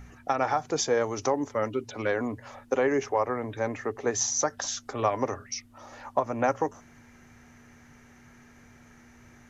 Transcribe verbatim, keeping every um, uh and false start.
And I have to say I was dumbfounded to learn that Irish Water intends to replace six kilometres of a network